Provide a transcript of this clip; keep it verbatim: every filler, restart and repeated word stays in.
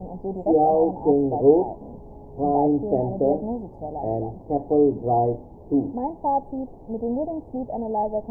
Xiao King Road, Prime Center and Keppel Drive two. Mein Fazit: Mit dem Rhythm Sleep Analyzer